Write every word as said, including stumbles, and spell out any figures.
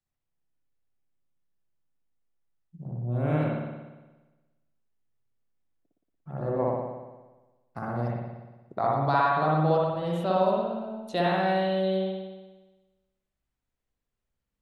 อืมอะไรบอกอะไรลำบากลำบนไม่สนใจ